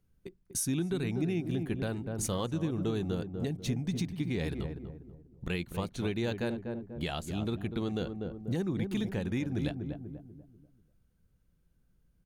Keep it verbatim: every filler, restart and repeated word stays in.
Cylinder എങ്ങനെയെങ്കിലും കിട്ടാൻ സാധ്യതയുണ്ടോ എന്ന് ഞാൻ ചിന്തിച്ചിരിക്കുകയായിരുന്നു. ബ്രേക്ക്ഫാസ്റ്റ് റെഡിയാക്കാൻ ഗ്യാസ് സിലിണ്ടർ കിട്ടുമെന്ന് ഞാൻ ഒരിക്കലും കരുതിയിരുന്നില്ല.